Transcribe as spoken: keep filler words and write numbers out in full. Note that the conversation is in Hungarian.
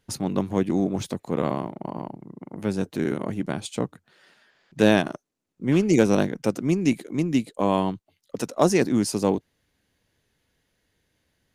azt mondom, hogy ú, most akkor a, a vezető a hibás csak. De mi mindig az a leg... Tehát mindig, mindig a... Tehát azért ülsz az autó